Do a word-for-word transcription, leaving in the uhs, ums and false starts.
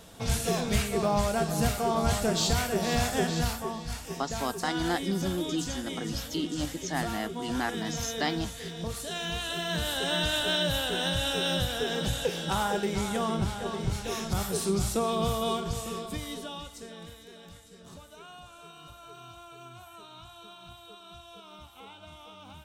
Посла Танина незамедлительно провести неофициальное пленарное заседание